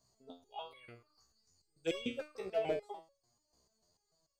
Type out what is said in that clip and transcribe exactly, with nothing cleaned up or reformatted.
ദൈവത്തിന്റെ മുഖം